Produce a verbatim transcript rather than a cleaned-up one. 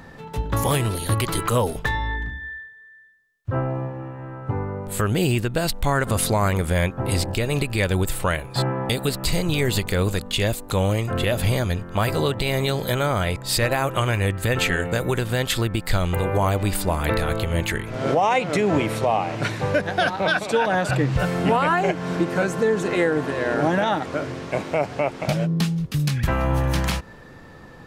Finally, I get to go. For me, the best part of a flying event is getting together with friends. It was ten years ago that Jeff Goin, Jeff Hammond, Michael O'Daniel, and I set out on an adventure that would eventually become the Why We Fly documentary. Why do we fly? I'm still asking. Why? Because there's air there. Why not?